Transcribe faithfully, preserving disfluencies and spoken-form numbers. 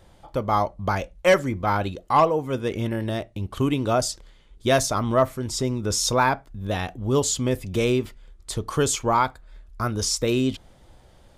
about by everybody all over the internet, including us. Yes, I'm referencing the slap that Will Smith gave to Chris Rock on the stage.